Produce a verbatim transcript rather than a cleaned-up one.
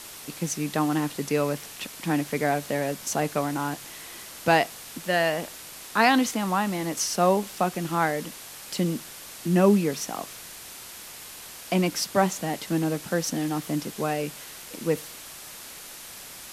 because you don't want to have to deal with tr- trying to figure out if they're a psycho or not. But the, I understand why, man. It's so fucking hard to n- know yourself and express that to another person in an authentic way with